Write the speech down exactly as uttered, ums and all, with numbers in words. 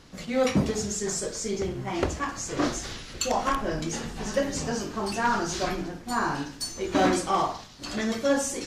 Fewer businesses succeed in paying taxes. What happens is the deficit doesn't come down as the government had planned, it goes up. And in the first six